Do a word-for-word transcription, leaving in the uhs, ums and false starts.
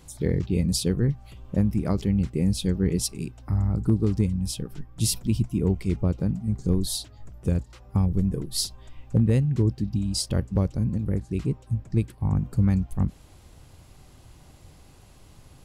their D N S server, and the alternate D N S server is a uh, Google D N S server. Just simply hit the OK button and close that uh, windows, and then go to the Start button and right click it and click on Command Prompt.